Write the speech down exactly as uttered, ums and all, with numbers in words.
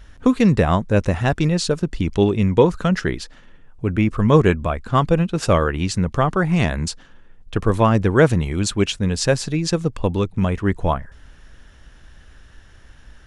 Who can doubt that the happiness of the people in both countries would be promoted by competent authorities in the proper hands to provide the revenues which the necessities of the public might require?